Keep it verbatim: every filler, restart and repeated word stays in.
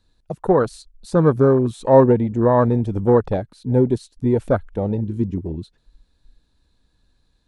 Of course, some of those already drawn into the vortex noticed the effect on individuals.